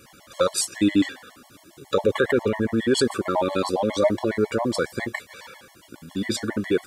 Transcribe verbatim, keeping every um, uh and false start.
That's the double kicker that I'm going to be using for now, as long as I'm playing the drums. I think these are going to be a